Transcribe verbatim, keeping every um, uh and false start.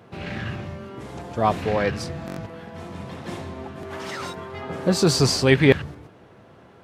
Drop voids. This is a sleepy.